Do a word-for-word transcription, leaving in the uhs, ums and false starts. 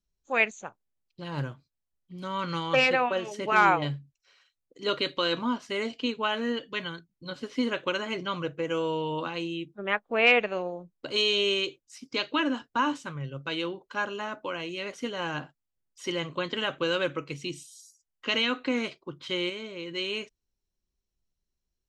fuerza. Claro. No, no sé Pero, cuál wow, sería. Lo que podemos hacer es que igual, bueno, no sé si recuerdas el nombre, pero hay, no me acuerdo. eh, si te acuerdas, pásamelo para yo buscarla por ahí a ver si la, si la encuentro y la puedo ver, porque sí s- creo que escuché de